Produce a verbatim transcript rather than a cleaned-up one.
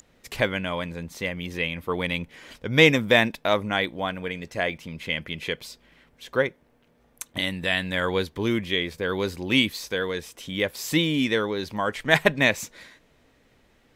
Kevin Owens and Sami Zayn for winning the main event of night one, winning the tag team championships, which is great. And then there was Blue Jays, there was Leafs, there was T F C, there was March Madness.